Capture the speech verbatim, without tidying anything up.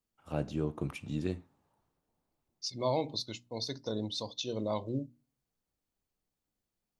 Radio, comme tu disais. C'est marrant parce que je pensais que tu allais me sortir la roue.